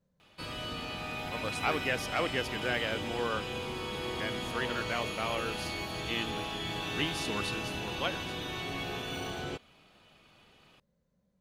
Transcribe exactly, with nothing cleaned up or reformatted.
Almost I would guess I would guess Gonzaga has more than three hundred thousand dollars in resources for players.